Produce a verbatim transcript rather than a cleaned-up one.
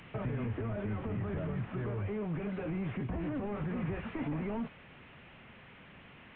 Io un grande disco, un po' di